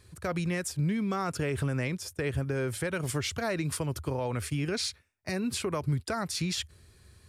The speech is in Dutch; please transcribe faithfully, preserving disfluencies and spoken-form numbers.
Het kabinet nu maatregelen neemt tegen de verdere verspreiding van het coronavirus en zodat mutaties